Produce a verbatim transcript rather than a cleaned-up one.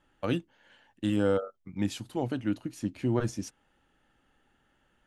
Paris. Et, euh, mais surtout, en fait, le truc, c'est que, ouais, c'est